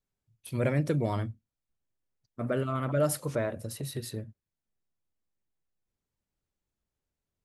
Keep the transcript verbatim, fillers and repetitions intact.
Sono veramente buone. Una bella, una bella scoperta, sì, sì, sì.